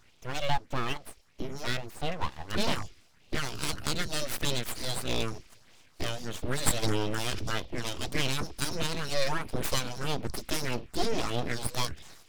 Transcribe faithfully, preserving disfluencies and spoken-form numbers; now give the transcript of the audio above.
toilet pads, and non-sewer. Yeah. No, I, I don't understand excuse me, you know, his reasoning on that, but, you know, again, I'm, I'm not in New York in San Jose, but the thing I do know is that